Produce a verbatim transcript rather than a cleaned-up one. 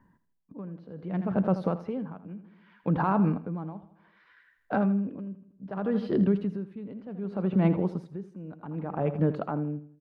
und äh, die einfach etwas zu erzählen hatten und haben immer noch. Ähm, und dadurch, durch diese vielen Interviews, habe ich mir ein großes Wissen angeeignet an